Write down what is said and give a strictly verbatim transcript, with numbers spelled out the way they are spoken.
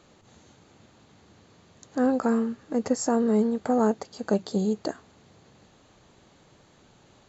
ага это самое неполадки какие то